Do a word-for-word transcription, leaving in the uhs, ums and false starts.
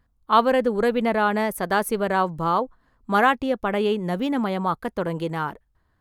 அவரது உறவினரான சதாசிவராவ் பாவ் மராட்டியப் படையை நவீனமயமாக்கத் தொடங்கினார்.